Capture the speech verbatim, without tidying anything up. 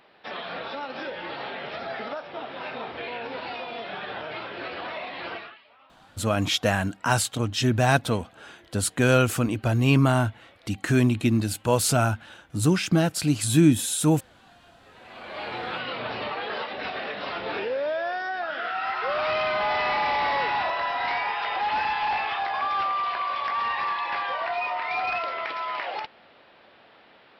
So ein Stern, Astrid Gilberto, das Girl von Ipanema, die Königin des Bossa, so schmerzlich süß, so